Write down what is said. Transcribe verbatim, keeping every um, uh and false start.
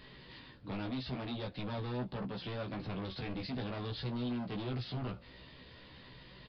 con aviso amarillo activado por posibilidad de alcanzar los treinta y siete grados en el interior sur.